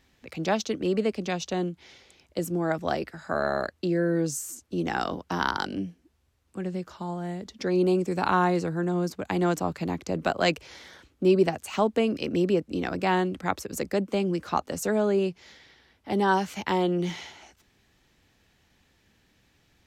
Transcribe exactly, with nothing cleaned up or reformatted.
the congestion, maybe the congestion is more of like her ears, you know, um, what do they call it? Draining through the eyes or her nose. I know it's all connected, but like maybe that's helping. It maybe, it, you know, again, perhaps it was a good thing we caught this early enough. And